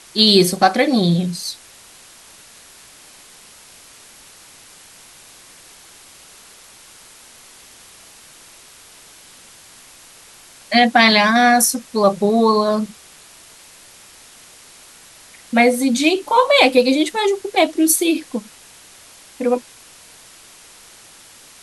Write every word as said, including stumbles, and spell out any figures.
Isso, quatro aninhos. É palhaço, pula-pula. Mas e de comer? O que que a gente pode comer pro circo? Pro-